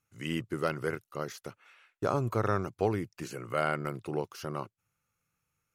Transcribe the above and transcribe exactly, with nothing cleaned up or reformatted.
viipyvän verkkaista ja ankaran poliittisen väännön tuloksena